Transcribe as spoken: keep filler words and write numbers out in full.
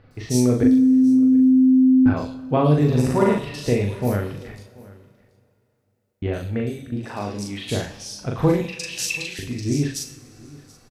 a single bit. While it is important to stay informed, yeah, may be causing you stress. According to the disease